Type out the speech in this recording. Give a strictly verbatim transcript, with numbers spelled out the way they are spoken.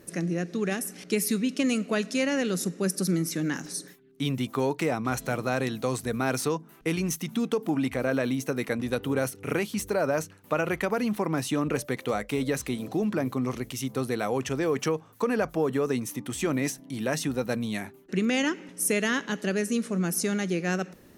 candidaturas que se ubiquen en cualquiera de los supuestos mencionados. Indicó que a más tardar el dos de marzo, el instituto publicará la lista de candidaturas registradas para recabar información respecto a aquellas que incumplan con los requisitos de la ocho de ocho con el apoyo de instituciones y la ciudadanía. Primera será a través de información allegada